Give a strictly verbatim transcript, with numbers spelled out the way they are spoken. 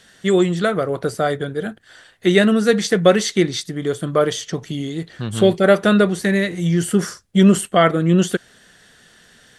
iyi oyuncular var orta sahayı döndüren. E, yanımıza bir işte Barış gelişti biliyorsun. Barış çok iyi. Hı hı. Sol taraftan da bu sene Yusuf, Yunus pardon Yunus da